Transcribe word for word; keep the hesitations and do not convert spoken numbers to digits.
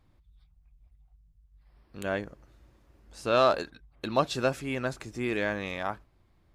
ايوه. بس هو الماتش ده فيه ناس كتير يعني عك.